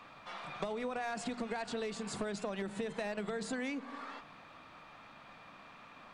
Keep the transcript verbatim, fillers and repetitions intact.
But we want to ask you congratulations first on your fifth anniversary.